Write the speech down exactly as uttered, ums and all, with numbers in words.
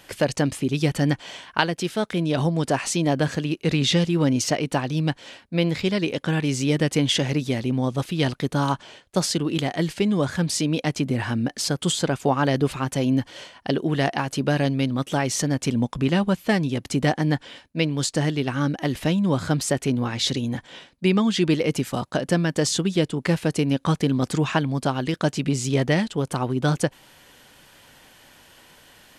أكثر تمثيلية على اتفاق يهم تحسين دخل رجال ونساء التعليم من خلال إقرار زيادة شهرية لموظفي القطاع تصل إلى ألف وخمسمائة درهم ستصرف على دفعتين، الأولى اعتبارا من مطلع السنة المقبلة والثانية ابتداء من مستهل العام ألفين وخمسة وعشرين. بموجب الاتفاق تم تسوية كافة النقاط المطروحة المتعلقة بالزيادات والتعويضات